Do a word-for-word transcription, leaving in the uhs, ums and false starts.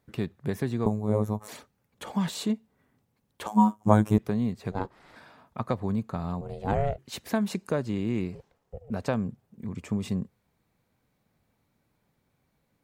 이렇게 메시지가 온 거예요. 그래서 청아 씨? 청아? 막 이렇게 했더니 제가 아까 보니까 우리 열십삼 시까지 낮잠 우리 주무신